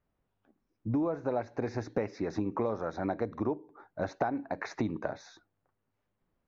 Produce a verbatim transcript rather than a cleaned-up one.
Dues de les tres espècies incloses en aquest grup estan extintes.